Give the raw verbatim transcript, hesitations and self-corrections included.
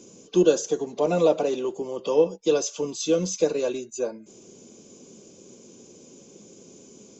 estructures que componen l'aparell locomotor i les funcions que realitzen.